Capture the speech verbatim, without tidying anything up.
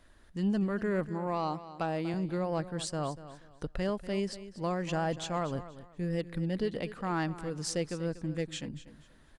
Then the murder of Marat by a young girl like herself, the pale-faced, large-eyed Charlotte, who had committed a crime for the sake of a conviction.